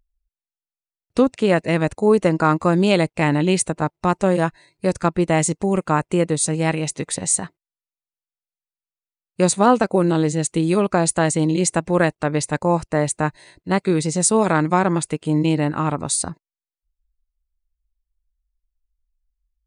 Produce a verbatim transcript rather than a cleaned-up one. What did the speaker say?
Tutkijat eivät kuitenkaan koe mielekkäänä listata patoja, jotka pitäisi purkaa tietyssä järjestyksessä. Jos valtakunnallisesti julkaistaisiin lista purettavista kohteista, näkyisi se suoraan varmastikin niiden arvossa.